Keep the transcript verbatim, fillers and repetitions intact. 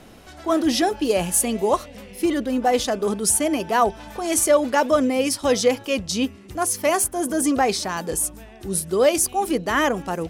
Quando Jean-Pierre Senghor, filho do embaixador do Senegal, conheceu o gabonês Roger Kedi nas festas das embaixadas. Os dois convidaram para o